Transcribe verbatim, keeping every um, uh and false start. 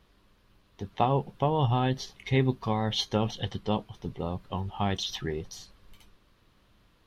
The Powell Heights cable car stops at the top of the block on Hyde Street.